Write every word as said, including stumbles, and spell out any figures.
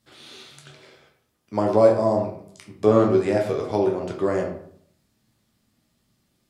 My right arm burned with the effort of holding on to Graham.